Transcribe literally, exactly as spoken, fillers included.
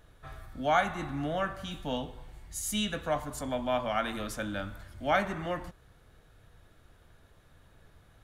Why did more people see the Prophet sallallahu alaihi wasallam? Why did more